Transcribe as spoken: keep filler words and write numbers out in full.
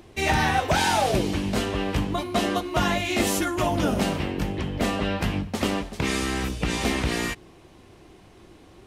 Yeah, whoa! My Sharona.